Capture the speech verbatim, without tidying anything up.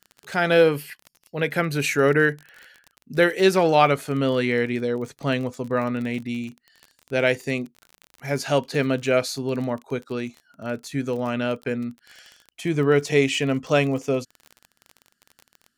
kind of, when it comes to Schroeder, there is a lot of familiarity there with playing with LeBron and A D that I think has helped him adjust a little more quickly uh, to the lineup and to the rotation and playing with those.